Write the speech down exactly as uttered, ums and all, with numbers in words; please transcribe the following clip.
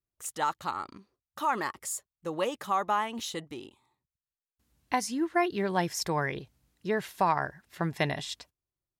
dot com. CarMax, the way car buying should be. As you write your life story, you're far from finished.